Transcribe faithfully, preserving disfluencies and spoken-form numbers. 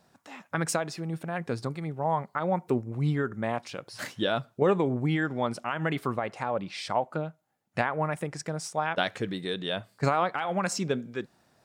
I'm excited to see what New Fnatic does. Don't get me wrong. I want the weird matchups. Yeah. What are the weird ones? I'm ready for Vitality Schalke. That one I think is going to slap. That could be good, yeah. Because I like I want to see the, the